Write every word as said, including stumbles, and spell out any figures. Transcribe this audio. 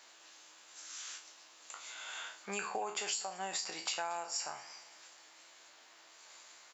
не хочешь со мной встречаться